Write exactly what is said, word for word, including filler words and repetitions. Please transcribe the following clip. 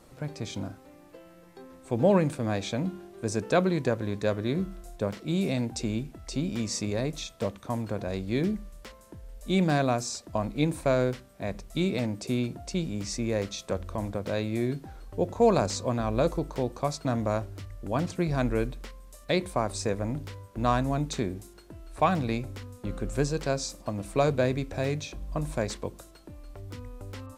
practitioner. For more information, visit w w w dot e n t tech dot com dot a u, email us on info at e n t tech dot com dot a u, or call us on our local call cost number one three hundred, eight five seven, nine one two. Finally, you could visit us on the Flow Baby page on Facebook.